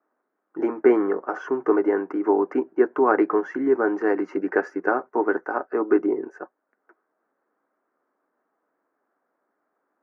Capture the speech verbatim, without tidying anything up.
L'impegno assunto mediante i voti di attuare i consigli evangelici di castità, povertà e obbedienza.